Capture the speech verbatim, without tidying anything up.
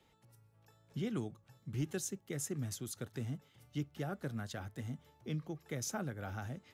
ये लोग भीतर से कैसे महसूस करते हैं, ये क्या करना चाहते हैं, इनको कैसा लग रहा है,